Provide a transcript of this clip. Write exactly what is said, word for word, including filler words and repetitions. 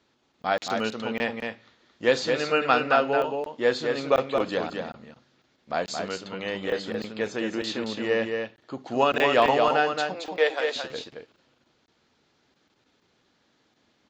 말씀을 통해 예수님을 만나고 예수님과 교제하며 말씀을 통해 예수님께서 이루신 우리의 그 구원의 영원한 천국의 현실을